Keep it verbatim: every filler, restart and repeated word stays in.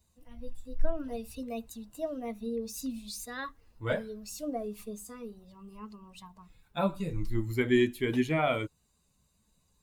Avec l'école, on avait fait une activité, on avait aussi vu ça. Ouais. Et aussi, on avait fait ça et j'en ai un dans mon jardin. Ah ok, donc vous avez, tu as déjà...